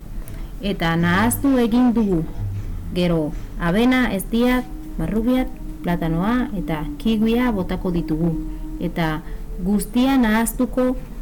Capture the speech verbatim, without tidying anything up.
Eta nahaztu egin dugu. Gero, abena, eztiak, marrubiak, platanoa eta kiwia botako ditugu. Eta guztia nahaztuko